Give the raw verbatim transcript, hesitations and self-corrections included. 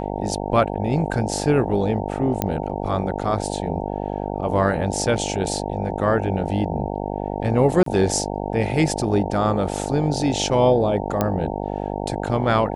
is but an inconsiderable improvement upon the costume of our ancestress in the Garden of Eden, and over this they hastily don a flimsy shawl-like garment to come out